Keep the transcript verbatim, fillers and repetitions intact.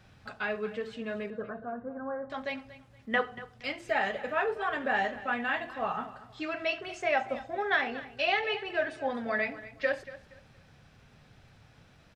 I would just, you know, maybe get my phone taken away or something. Nope. Nope. Instead, if I was not in bed by nine o'clock, he would make me stay up the whole night and make me go to school in the morning. Just